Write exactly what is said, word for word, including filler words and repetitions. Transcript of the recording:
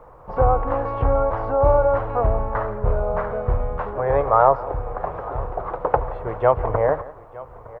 What do you think, Miles? Should we jump from here?